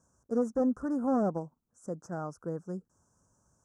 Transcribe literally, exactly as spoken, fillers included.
"It has been pretty horrible," said Charles gravely.